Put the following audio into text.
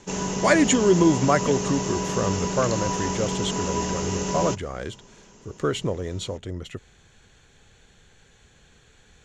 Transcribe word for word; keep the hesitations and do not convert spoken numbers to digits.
Why did you remove Michael Cooper from the Parliamentary Justice Committee when he apologized for personally insulting Mister